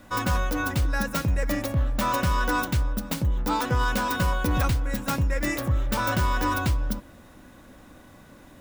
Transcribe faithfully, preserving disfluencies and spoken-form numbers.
Anana, les on the beat. Anana, anana, just praise on the beat. Anana.